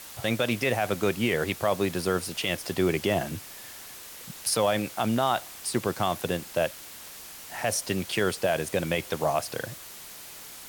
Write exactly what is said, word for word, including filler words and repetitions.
thing, but he did have a good year. He probably deserves a chance to do it again. So I'm I'm not super confident that Heston Kjerstad is going to make the roster.